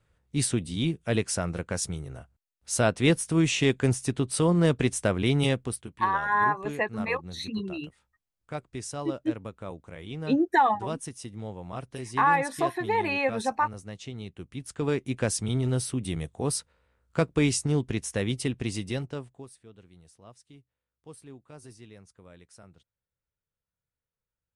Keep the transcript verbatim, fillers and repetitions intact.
и судьи Александра Косминина. Соответствующее конституционное представление поступило от группы народных депутатов. Как писала эр бэ ка Украина, двадцать седьмого марта Зеленский отменил указ о назначении Тупицкого и Косминина судьями КОС, как пояснил представитель президента в КОС Федор Венеславский, после указа Зеленского Александр